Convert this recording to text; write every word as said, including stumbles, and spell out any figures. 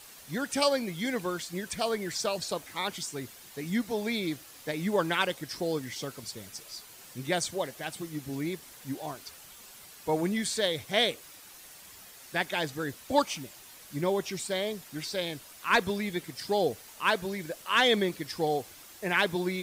You're telling the universe and you're telling yourself subconsciously that you believe that you are not in control of your circumstances. And guess what? If that's what you believe, you aren't. But when you say, hey, that guy's very fortunate, you know what you're saying? You're saying, I believe in control. I believe that I am in control, and I believe